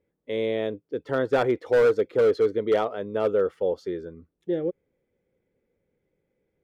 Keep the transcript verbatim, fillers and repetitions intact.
and it turns out he tore his Achilles, so he's going to be out another full season. Yeah. What-